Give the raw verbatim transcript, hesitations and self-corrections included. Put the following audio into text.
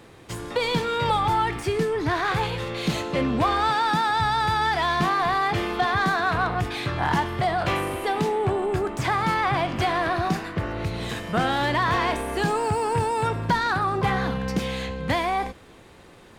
Been more to life than what I found. I felt so tied down, but I soon found out that